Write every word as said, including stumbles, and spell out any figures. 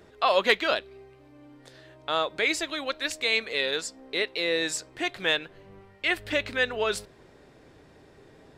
Oh, okay, good. Uh, basically what this game is, it is Pikmin if Pikmin was